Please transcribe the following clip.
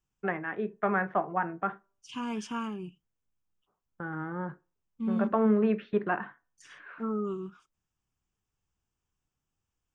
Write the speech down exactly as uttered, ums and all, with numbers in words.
ไหนนะอีกประมาณสองวันปะใช่ใช่อ่าอืมันก็ต้องมรีบคิดละเออ